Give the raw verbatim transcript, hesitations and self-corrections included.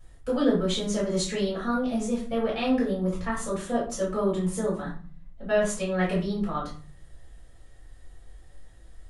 The willow bushes over the stream hung as if they were angling with tasseled floats of gold and silver, bursting like a bean pod.